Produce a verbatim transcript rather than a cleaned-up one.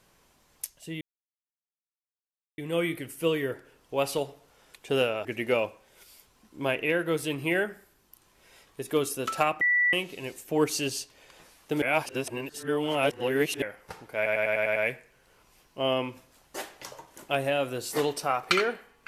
So you, you know you can fill your Wessel to the good to go. My air goes in here. It goes to the top of the tank and it forces the molasses and it's your one there. Okay. Um, I have this little top here.